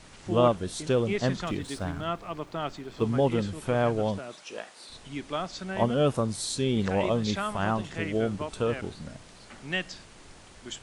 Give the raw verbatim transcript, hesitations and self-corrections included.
Love is still an empty sound, the modern fair one jest, on earth unseen or only found to warm the turtle's nest.